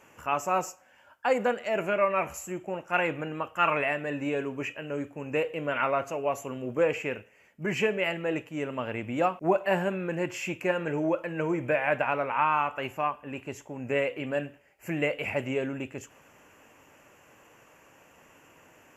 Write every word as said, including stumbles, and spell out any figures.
خصاص. ايضا ايرفي رونار خصو يكون قريب من مقر العمل ديالو باش انه يكون دائما على تواصل مباشر بالجامعه الملكيه المغربيه. واهم من هذا الشيء كامل هو انه يبعد على العاطفه اللي كتكون دائما في اللائحه ديالو اللي كتكون